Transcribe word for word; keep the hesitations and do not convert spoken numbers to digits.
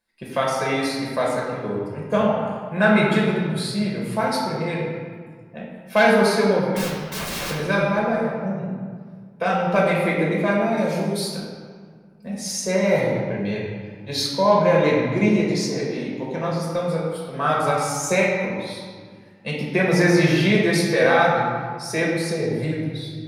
que faça isso, que faça aquilo outro. Então, na medida do possível, faz primeiro. Né? Faz você o orgulho. Vai lá e arruma. Tá, não está bem feito ali, vai lá e ajusta. Né? Serve primeiro. Descobre a alegria de servir, porque nós estamos acostumados há séculos em que temos exigido e esperado sermos servidos.